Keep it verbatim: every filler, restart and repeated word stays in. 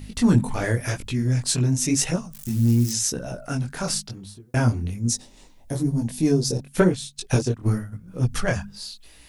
to inquire after your Excellency's health in these uh, unaccustomed surroundings. Everyone feels at first, as it were, oppressed.